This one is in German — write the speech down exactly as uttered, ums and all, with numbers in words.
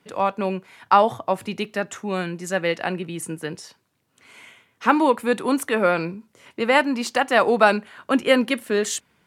Ordnung auch auf die Diktaturen dieser Welt angewiesen sind. Hamburg wird uns gehören. Wir werden die Stadt erobern und ihren Gipfel